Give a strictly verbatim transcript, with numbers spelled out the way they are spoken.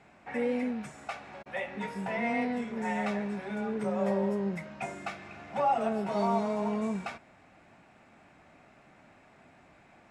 Then you said you had to go. What a fall.